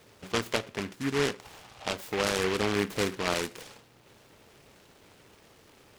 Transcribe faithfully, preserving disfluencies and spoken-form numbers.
first got the computer, I swear it would only take like